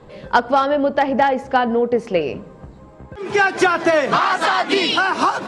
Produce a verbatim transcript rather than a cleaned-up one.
अक़वाम मुत्तहिदा इसका नोटिस ले। क्या चाहते हैं? आज़ादी।